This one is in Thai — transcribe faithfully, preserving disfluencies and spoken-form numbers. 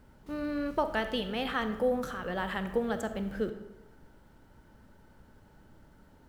อืมปกติไม่ทานกุ้งค่ะเวลาทานกุ้งแล้วจะเป็นผึ